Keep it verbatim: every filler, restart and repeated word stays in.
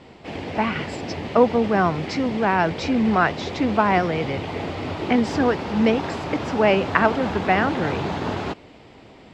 fast, overwhelmed, too loud, too much, too violated. And so it makes its way out of the boundary